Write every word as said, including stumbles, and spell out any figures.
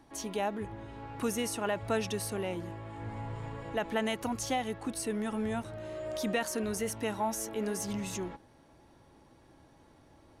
infatigable, posée sur la poche de soleil. La planète entière écoute ce murmure qui berce nos espérances et nos illusions.